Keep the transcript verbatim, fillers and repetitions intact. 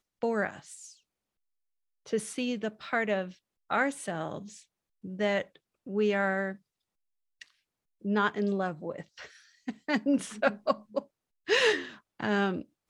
for us to see the part of ourselves that we are not in love with. And so um,